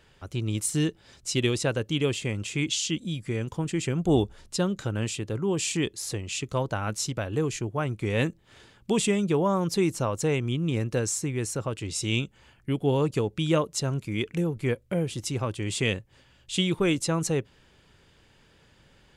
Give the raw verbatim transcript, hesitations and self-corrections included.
马蒂尼兹其留下的第六选区市议员空缺选补，将可能使得洛市损失高达七百六十万元。补选有望最早在明年的四月四号举行，如果有必要，将于六月二十七号决选。市议会将在